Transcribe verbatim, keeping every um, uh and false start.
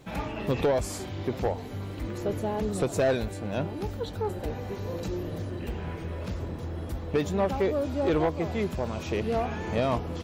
Nu tuos, tipo, socialinius, socialinius ne? Nu, kažkas taip. Bet žinok, ir Vokietijai panašiai. Jo. Jo.